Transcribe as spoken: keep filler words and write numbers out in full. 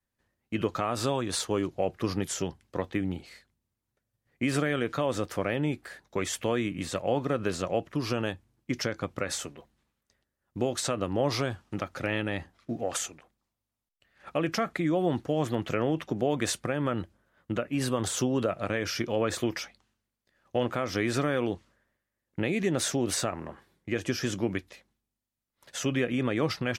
i dokazao je svoju optužnicu protiv njih. Izrael je kao zatvorenik koji stoji iza ograde za optužene i čeka presudu. Bog sada može da krene u osudu. Ali čak i u ovom poznom trenutku Bog je spreman da izvan suda reši ovaj slučaj. On kaže Izraelu, ne idi na sud sa mnom, jer ćeš izgubiti. Sudija ima još nešto